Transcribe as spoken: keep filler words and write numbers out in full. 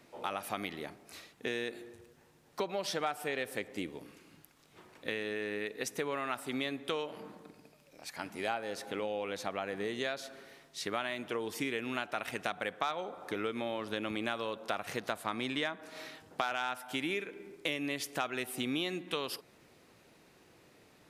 a la familia. Eh, ¿Cómo se va a hacer efectivo? Eh, este bono nacimiento, las cantidades que luego les hablaré de ellas, se van a introducir en una tarjeta prepago, que lo hemos denominado tarjeta familia, para adquirir en establecimientos